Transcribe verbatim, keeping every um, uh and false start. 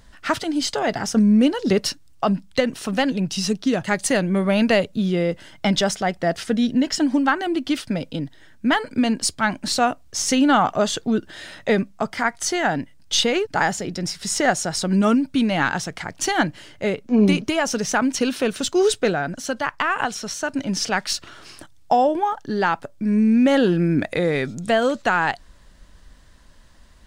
haft en historie, der så minder lidt om den forvandling, de så giver karakteren Miranda i uh, And Just Like That. Fordi Nixon, hun var nemlig gift med en mand, men sprang så senere også ud. Øhm, og karakteren Che, der altså identificerer sig som non-binær, altså karakteren, øh, mm. det, det er altså det samme tilfælde for skuespilleren. Så der er altså sådan en slags overlap mellem, øh, hvad der